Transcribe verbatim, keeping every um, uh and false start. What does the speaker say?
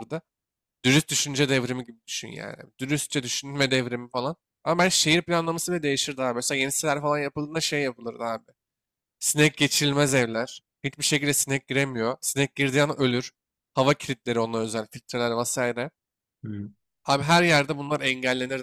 burada. Dürüst düşünce devrimi gibi düşün yani. Dürüstçe düşünme devrimi falan. Ama ben şehir planlaması bile değişirdi abi. Mesela yeni siteler falan yapıldığında şey yapılırdı abi. Sinek geçirilmez evler. Hiçbir şekilde sinek giremiyor. Sinek girdiği an ölür. Hava kilitleri, onunla özel filtreler vesaire. Hı. Abi her yerde bunlar engellenirdi